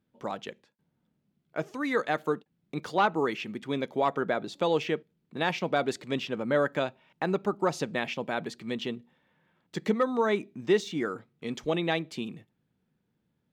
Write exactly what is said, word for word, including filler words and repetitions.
project. A three-year effort in collaboration between the Cooperative Baptist Fellowship, the National Baptist Convention of America, and the Progressive National Baptist Convention to commemorate this year, in twenty nineteen,